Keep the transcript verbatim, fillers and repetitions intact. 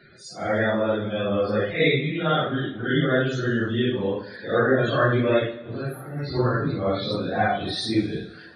I got a letter in the mail. I was like, hey, if you do not re- re-register your vehicle, they're going to charge you like, what the fuck is the word? So it's actually stupid.